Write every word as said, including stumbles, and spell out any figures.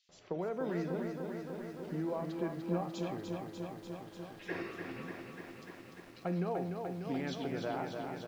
For whatever reason, you opted not to. I know the answer to that.